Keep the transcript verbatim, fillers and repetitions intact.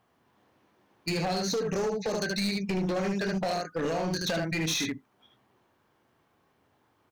He also drove for the team in Donington Park around the championship.